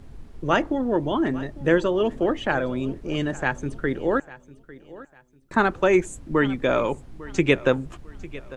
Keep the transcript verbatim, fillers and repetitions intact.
Like World War One, there's a little foreshadowing in Assassin's Creed or kind of place where you go to get the to get the